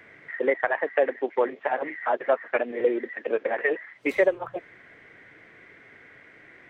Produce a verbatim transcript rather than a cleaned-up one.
சிலை கழக தடுப்பு போலீசாரும் பாதுகாப்பு கடமையில் ஈடுபட்டிருக்கிறார்கள். விசேடமாக